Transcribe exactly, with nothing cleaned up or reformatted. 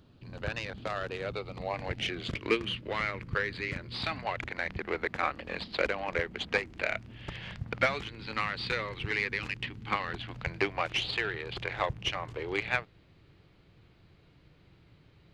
of any authority other than one which is loose, wild, crazy, and somewhat connected with the communists. I don't want to overstate that. The Belgians and ourselves really are the only two powers who can do much serious to help Tshombe. We have